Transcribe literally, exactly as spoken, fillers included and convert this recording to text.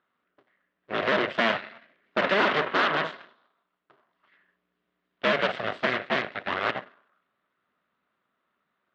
He said, but God, you promised. David said the same thing to God.